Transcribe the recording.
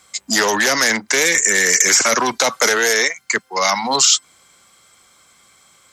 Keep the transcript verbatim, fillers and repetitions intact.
Y obviamente eh, esa ruta prevé que podamos